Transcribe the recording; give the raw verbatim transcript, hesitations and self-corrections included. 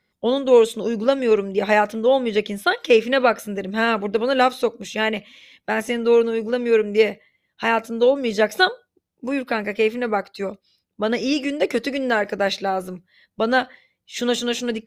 Onun doğrusunu uygulamıyorum diye hayatımda olmayacak insan keyfine baksın derim. Ha, burada bana laf sokmuş. Yani ben senin doğrunu uygulamıyorum diye hayatında olmayacaksam buyur kanka keyfine bak diyor. Bana iyi günde kötü günde arkadaş lazım. Bana şuna şuna şuna dikkat